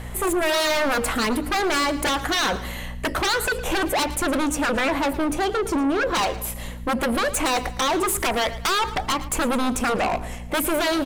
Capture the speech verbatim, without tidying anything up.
This is Maria with time to play mag dot com. The Classic Kids Activity Table has been taken to new heights with the V TEC iDiscover App Activity Table. This is a